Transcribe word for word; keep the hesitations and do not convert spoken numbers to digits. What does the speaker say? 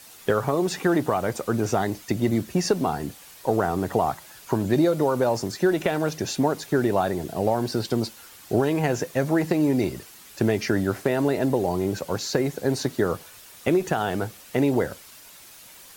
Their home security products are designed to give you peace of mind around the clock. From video doorbells and security cameras to smart security lighting and alarm systems, Ring has everything you need to make sure your family and belongings are safe and secure anytime, anywhere.